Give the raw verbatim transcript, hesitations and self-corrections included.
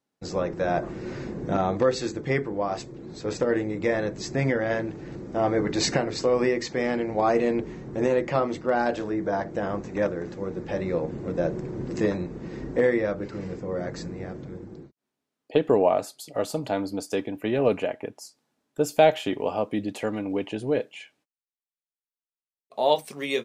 like that, um, versus the paper wasp. So starting again at the stinger end, um, it would just kind of slowly expand and widen, and then it comes gradually back down together toward the petiole, or that thin area between the thorax and the abdomen. Paper wasps are sometimes mistaken for yellow jackets. This fact sheet will help you determine which is which. All three of